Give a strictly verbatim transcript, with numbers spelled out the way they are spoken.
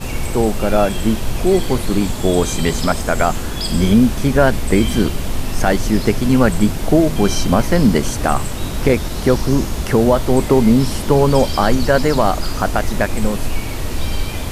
党から立候補する意向を示しましたが、人気が出ず、最終的には立候補しませんでした。結局、共和党と民主党の間でははたちだけの